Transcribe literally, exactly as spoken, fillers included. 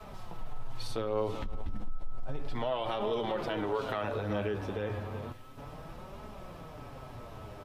So I think tomorrow I'll have a little more time to work on it than I did today.